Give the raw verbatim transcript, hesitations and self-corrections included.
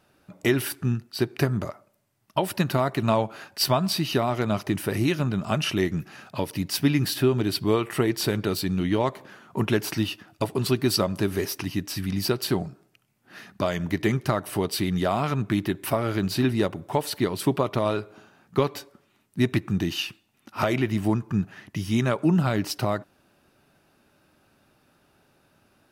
elften September. Auf den Tag genau zwanzig Jahre nach den verheerenden Anschlägen auf die Zwillingstürme des World Trade Centers in New York und letztlich auf unsere gesamte westliche Zivilisation. Beim Gedenktag vor zehn Jahren betet Pfarrerin Silvia Bukowski aus Wuppertal: Gott, wir bitten dich, heile die Wunden, die jener Unheilstag